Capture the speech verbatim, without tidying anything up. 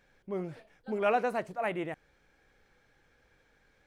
มึงมึงแล้วเราจะใส่ชุดอะไรดีเนี่ย